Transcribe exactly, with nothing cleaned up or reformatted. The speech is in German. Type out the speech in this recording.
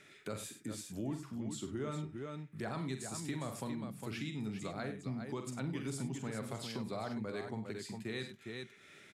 Das ist wohltuend zu hören. Wir haben jetzt das Thema von verschiedenen Seiten kurz angerissen, muss man ja fast schon sagen, bei der Komplexität.